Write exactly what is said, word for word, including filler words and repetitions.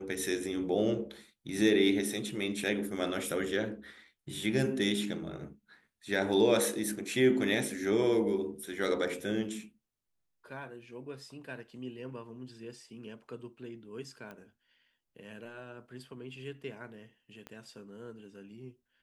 um PCzinho bom e zerei recentemente. Aí foi uma nostalgia gigantesca, mano. Já rolou isso contigo? Conhece o jogo? Você joga bastante? Cara, jogo assim, cara, que me lembra, vamos dizer assim, época do Play dois, cara, era principalmente G T A, né? G T A San Andreas ali.